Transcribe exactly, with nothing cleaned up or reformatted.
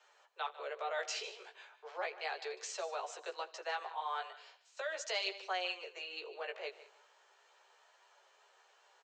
Not good about our team right now, doing so well. So good luck to them on Thursday playing the Winnipeg